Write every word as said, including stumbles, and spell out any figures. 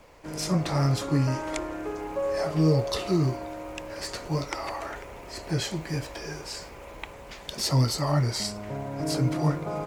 Sometimes we have a little clue as to what our special gift is. And so as artists, it's important